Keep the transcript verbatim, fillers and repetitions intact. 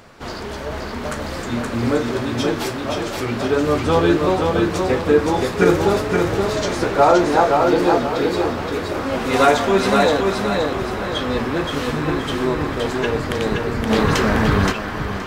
Има често разделен надзор и всяка е било в тръпта, в тръпта, всички са казали, някакви и знаеш кой знаеш кой знаеш, че не е биле, че не е биле, че било така.